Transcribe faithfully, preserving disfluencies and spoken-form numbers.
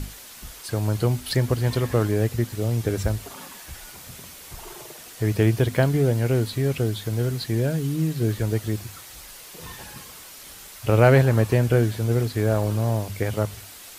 Se aumenta un cien por ciento la probabilidad de crítico. Interesante. Evitar intercambio, daño reducido, reducción de velocidad y reducción de crítico. Rara vez le meten reducción de velocidad a uno que es rápido.